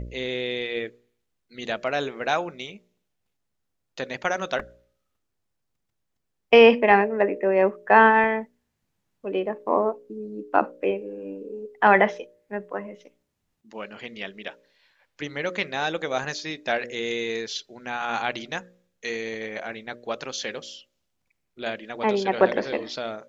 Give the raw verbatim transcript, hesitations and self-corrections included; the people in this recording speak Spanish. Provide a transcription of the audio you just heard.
Eh, mira, para el brownie, ¿tenés para anotar? Eh, espérame un ratito, voy a buscar bolígrafo y papel. Ahora sí, me puedes decir. Bueno, genial, mira. Primero que nada, lo que vas a necesitar es una harina, eh, harina cuatro ceros. La harina cuatro Harina ceros es la cuatro que se ceros. usa,